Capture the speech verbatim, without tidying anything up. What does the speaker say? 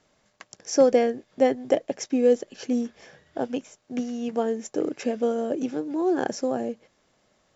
so then then that experience actually uh makes me wants to travel even more lah so I